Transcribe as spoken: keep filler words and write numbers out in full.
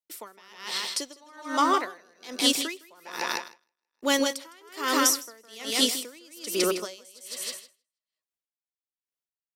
format to the more modern M P three format when the time comes for the M P threes to be replaced.